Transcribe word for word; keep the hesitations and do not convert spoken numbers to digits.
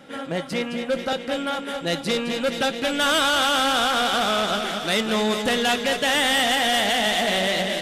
मैं जिन्न तकना मैं जिन्न तकना मैनू ते लगदा